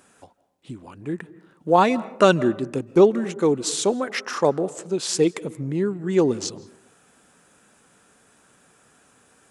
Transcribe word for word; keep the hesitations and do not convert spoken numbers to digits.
He wondered. Why in thunder did the builders go to so much trouble for the sake of mere realism?